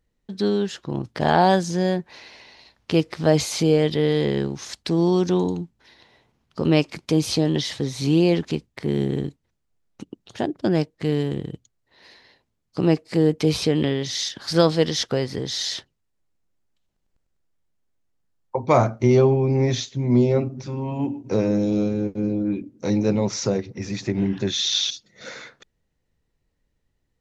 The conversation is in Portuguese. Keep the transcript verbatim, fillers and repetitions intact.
todos, com a casa, o que é que vai ser eh, o futuro, como é que tencionas fazer, o que é que, pronto, onde é que, como é que tencionas resolver as coisas? Opa, eu neste momento eh, ainda não sei. Existem muitas